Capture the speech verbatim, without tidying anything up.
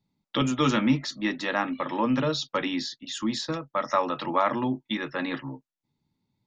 Tots dos amics viatjaran per Londres, París i Suïssa per tal de trobar-lo i detenir-lo.